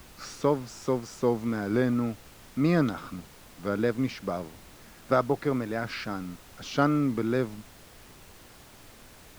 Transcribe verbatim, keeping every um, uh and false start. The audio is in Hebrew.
סוב סוב סוב מעלינו, מי אנחנו? והלב נשבר, והבוקר מלא עשן, עשן בלב